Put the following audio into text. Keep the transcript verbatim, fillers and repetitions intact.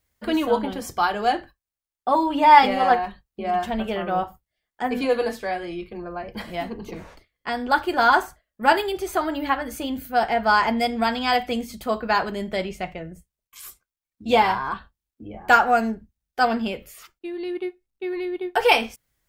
When you walk into a spider web. Oh yeah, and yeah, you're like yeah, you're trying to get horrible. it off. And if you live in Australia, you can relate. Yeah, true. And lucky last, running into someone you haven't seen forever and then running out of things to talk about within thirty seconds. Yeah. Yeah. That one that one hits. Okay.